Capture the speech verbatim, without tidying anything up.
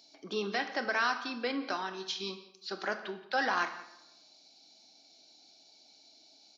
di invertebrati bentonici, soprattutto larve.